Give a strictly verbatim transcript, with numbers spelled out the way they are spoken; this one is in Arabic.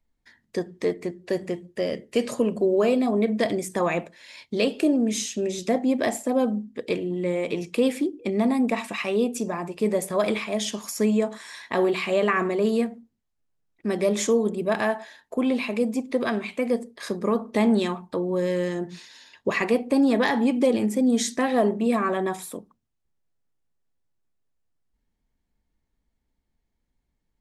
تت- تت- تت- تدخل جوانا ونبدأ نستوعبها. لكن مش مش ده بيبقى السبب ال- الكافي ان انا انجح في حياتي بعد كده، سواء الحياة الشخصية او الحياة العملية، مجال شغلي بقى. كل الحاجات دي بتبقى محتاجة خبرات تانية و... وحاجات تانية بقى بيبدأ الإنسان يشتغل بيها على نفسه.